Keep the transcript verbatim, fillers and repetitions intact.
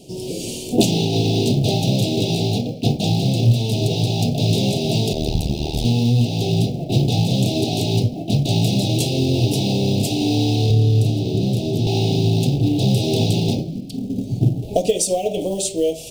Okay, so out of the verse riff,